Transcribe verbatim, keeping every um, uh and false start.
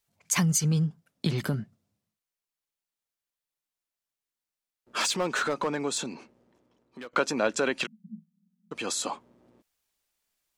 장지민 읽음. 하지만 그가 꺼낸 것은 몇 가지 날짜를 기록이었어.